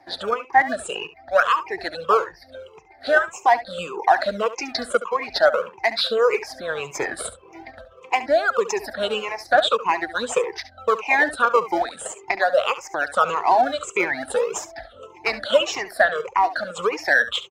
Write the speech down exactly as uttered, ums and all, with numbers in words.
during pregnancy, or after giving birth. Parents like you are connecting to support each other and share experiences. And they are participating in a special kind of research where parents have a voice and are the experts on their own experiences. In patient-centered outcomes research,